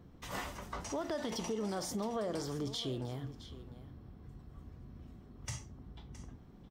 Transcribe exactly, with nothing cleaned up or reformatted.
Вот это теперь у нас новое развлечение.